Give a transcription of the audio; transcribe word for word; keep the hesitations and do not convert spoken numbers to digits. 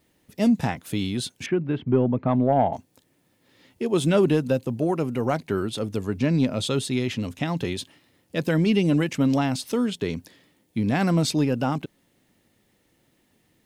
impact fees should this bill become law. It was noted that the Board of Directors of the Virginia Association of Counties, at their meeting in Richmond last Thursday, unanimously adopted